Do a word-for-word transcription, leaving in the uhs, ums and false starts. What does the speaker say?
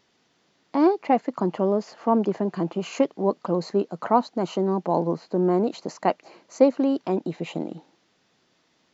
air traffic controllers from different countries should work closely across national borders to manage the skies safely and efficiently